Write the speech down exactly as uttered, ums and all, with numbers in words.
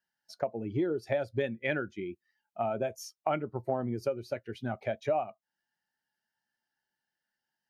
couple of years has been energy. Uh, that's underperforming as other sectors now catch up.